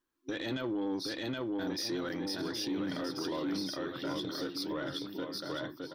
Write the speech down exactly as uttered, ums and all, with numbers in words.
The inner walls, the inner walls and ceilings were hewn or glowing or square foot square foot.